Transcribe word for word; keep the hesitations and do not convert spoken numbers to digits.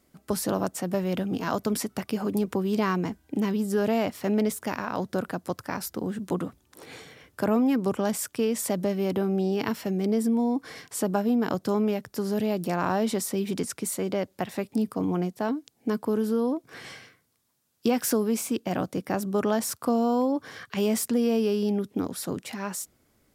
posilovat sebevědomí a o tom si taky hodně povídáme. Navíc Zora je feministka a autorka podcastu Už budu. Kromě burlesky, sebevědomí a feminismu se bavíme o tom, jak to Zoria dělá, že se jí vždycky sejde perfektní komunita na kurzu, jak souvisí erotika s burleskou a jestli je její nutnou součástí.